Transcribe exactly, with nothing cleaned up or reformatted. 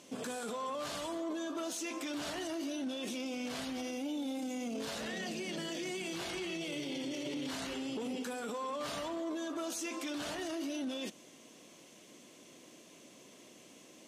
करोड़ों में बस एक मैं ही नहीं, मैं ही नहीं, उन करोड़ों में बस एक मैं ही नहीं।